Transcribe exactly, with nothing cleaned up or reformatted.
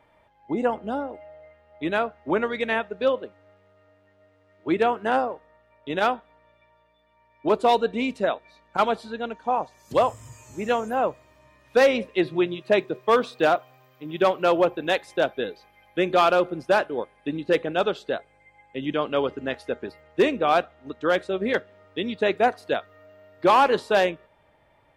We don't know. You know, when are we going to have the building? We don't know. You know, what's all the details? How much is it going to cost? Well, we don't know. Faith is when you take the first step and you don't know what the next step is. Then God opens that door. Then you take another step and you don't know what the next step is. Then God directs over here. Then you take that step. God is saying,